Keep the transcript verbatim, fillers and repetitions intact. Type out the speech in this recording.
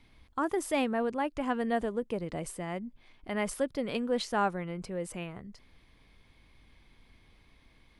All the same, I would like to have another look at it, I said, and I slipped an English sovereign into his hand.